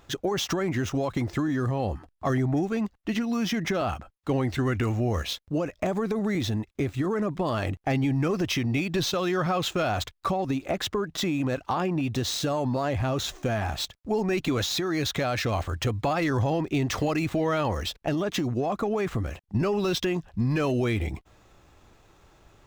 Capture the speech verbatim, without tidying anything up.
or strangers walking through your home. Are you moving? Did you lose your job? Going through a divorce? Whatever the reason, if you're in a bind and you know that you need to sell your house fast, call the expert team at I Need to Sell My House Fast. We'll make you a serious cash offer to buy your home in twenty-four hours and let you walk away from it. No listing, no waiting.